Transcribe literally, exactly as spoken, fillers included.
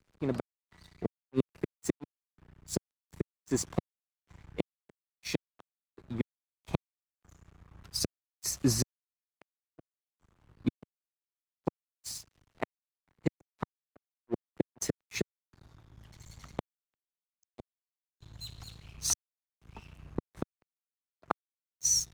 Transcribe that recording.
about this point so it's